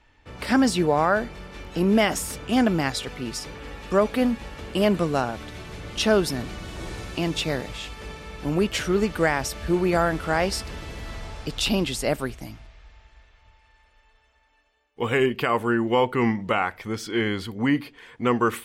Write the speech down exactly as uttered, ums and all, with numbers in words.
Come as you are, a mess and a masterpiece, broken and beloved, chosen and cherished. When we truly grasp who we are in Christ, it changes everything. Well, hey, Calvary, welcome back. This is week number